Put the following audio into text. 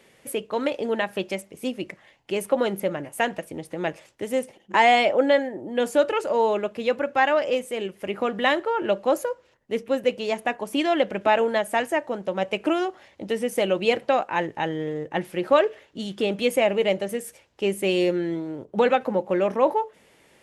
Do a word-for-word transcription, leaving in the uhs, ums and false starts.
se come en una fecha específica, que es como en Semana Santa, si no estoy mal. Entonces, eh, una, nosotros o lo que yo preparo es el frijol blanco, lo cozo. Después de que ya está cocido, le preparo una salsa con tomate crudo, entonces se lo vierto al, al, al frijol y que empiece a hervir, entonces que se mm, vuelva como color rojo